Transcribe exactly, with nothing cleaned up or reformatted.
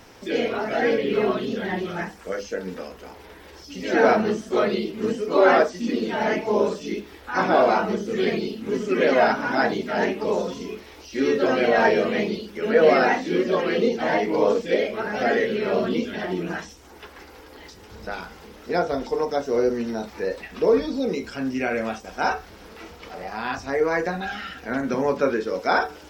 して分かれるようになります。ご一緒にどうぞ。父は息子に、息子は父に対抗し、母は娘に、娘は母に対抗し、姑は嫁に、嫁は姑に対抗して分かれるようになります。さあ、皆さんこの歌詞をお読みになってどういうふうに感じられましたか？いやー幸いだななんて思ったでしょうか？